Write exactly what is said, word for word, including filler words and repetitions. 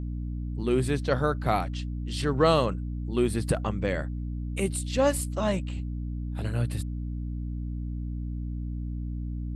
loses to Hurkacz. Giron loses to Humbert. It's just like, I don't know what to